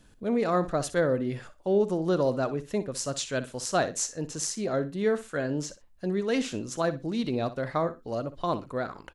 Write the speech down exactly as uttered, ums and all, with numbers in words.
When we are in prosperity, oh the little that we think of such dreadful sights, and to see our dear friends and relations lie bleeding out their heart blood upon the ground.